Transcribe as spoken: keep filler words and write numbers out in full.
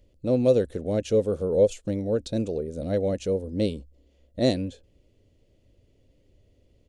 No mother could watch over her offspring more tenderly than I watch over me, and